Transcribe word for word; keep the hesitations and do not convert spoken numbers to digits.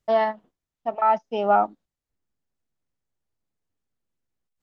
है समाज सेवा।